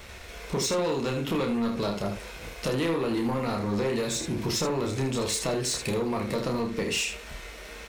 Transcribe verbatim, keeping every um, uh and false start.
Poseu el dèntol en una plata. Talleu la llimona a rodelles i poseu-les dins els talls que heu marcat en el peix.